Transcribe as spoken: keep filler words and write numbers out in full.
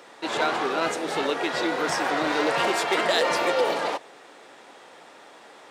The shots where they're not supposed to look at you versus the ones that look at you.